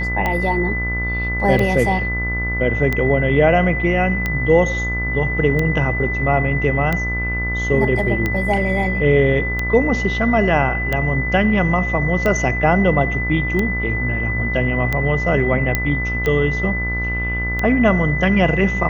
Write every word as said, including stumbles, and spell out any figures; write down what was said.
para allá, ¿no? Podría Perfecto. ser. Perfecto, bueno, y ahora me quedan dos, dos preguntas aproximadamente más sobre no te Perú. Preocupes, dale, dale. Eh, ¿Cómo se llama la, la montaña más famosa, sacando Machu Picchu, que es una de las montañas más famosas, el Huayna Picchu y todo eso? Hay una montaña re famosa